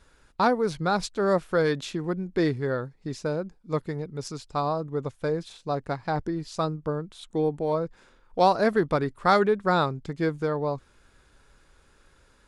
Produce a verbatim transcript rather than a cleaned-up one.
"I was master afraid she wouldn't be here," he said, looking at Missus Todd with a face like a happy, sunburnt schoolboy, while everybody crowded round to give their welcome.